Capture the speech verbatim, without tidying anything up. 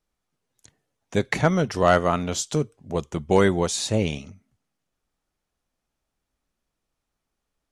The camel driver understood what the boy was saying.